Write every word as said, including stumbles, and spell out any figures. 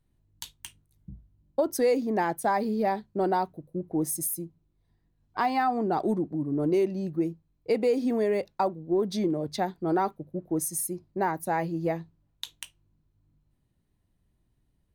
Otu ehi na-ata ahịhịa nọ n'akụkụ ukwu osisi. Anyanwụ na urukpuru nọ n'eluigwe ebe ehi nwere agwụgwa ojii na ọcha nọ n'akụkụ ukwu osisi na-ata ahịhịa.